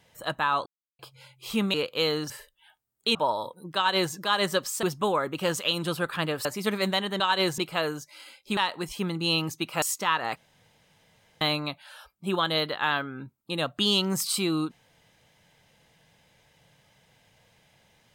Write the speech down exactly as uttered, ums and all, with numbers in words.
about like, humanity is evil. God is God is upset. He was bored because angels were kind of. He sort of invented the God is because he met with human beings because static. He wanted, um, you know, beings to